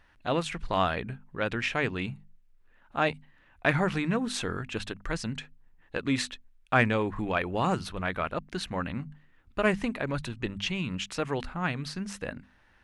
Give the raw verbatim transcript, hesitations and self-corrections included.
Alice replied, rather shyly, I, I hardly know, sir, just at present. At least, I know who I was when I got up this morning, but I think I must have been changed several times since then.